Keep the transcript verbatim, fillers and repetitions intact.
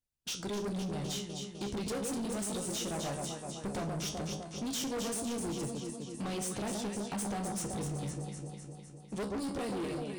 шгребаный мяч, и придется мне вас разочаровать, потому что ничего у вас не выйдет, мои страхи останутся при мне. Вот мы и проверим,